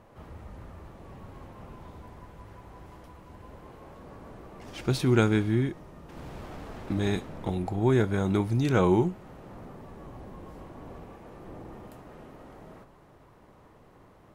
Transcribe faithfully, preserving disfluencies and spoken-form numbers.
Je sais pas si vous l'avez vu, mais en gros il y avait un ovni là-haut.